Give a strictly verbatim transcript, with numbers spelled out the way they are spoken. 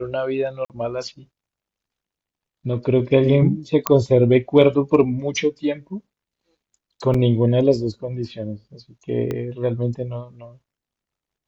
una vida normal así. No creo que alguien se conserve cuerdo por mucho tiempo con ninguna de las dos condiciones. Así que realmente no, no.